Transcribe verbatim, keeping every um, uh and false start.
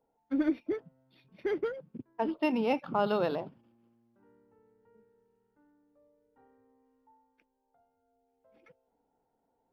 हंसते नहीं है, खा लो पहले।